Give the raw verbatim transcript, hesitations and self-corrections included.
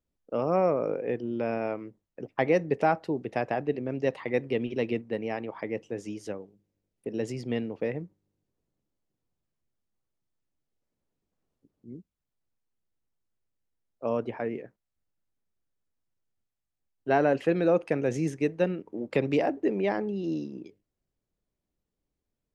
اه ال- آم، الحاجات بتاعته بتاعت عادل امام ديت حاجات جميله جدا يعني، وحاجات لذيذه و... في اللذيذ منه، فاهم. اه دي حقيقه. لا لا، الفيلم دوت كان لذيذ جدا، وكان بيقدم يعني.